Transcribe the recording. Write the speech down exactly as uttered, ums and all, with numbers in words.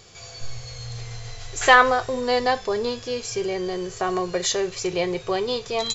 самое умное на планете вселенной на самой большой вселенной планете